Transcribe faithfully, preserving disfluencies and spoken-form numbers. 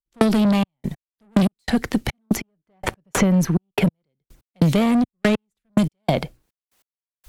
fully man, the one who took the penalty of death for the sins we committed, and then raised from the dead.